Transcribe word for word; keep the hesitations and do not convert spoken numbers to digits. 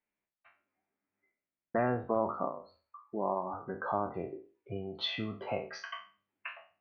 Ben's vocals were recorded in two takes.